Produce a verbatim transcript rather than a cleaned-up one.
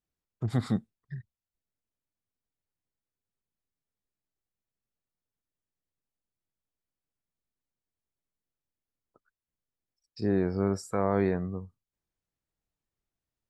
Sí, eso estaba viendo.